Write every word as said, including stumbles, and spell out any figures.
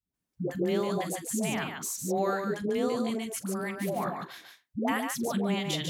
the bill as it stands, or the bill in its current form. That's what Manchin